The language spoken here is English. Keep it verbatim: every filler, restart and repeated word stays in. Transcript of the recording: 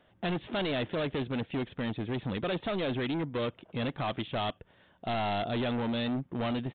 And it's funny, I feel like there's been a few experiences recently, but I was telling you I was reading your book in a coffee shop. Uh, a young woman wanted to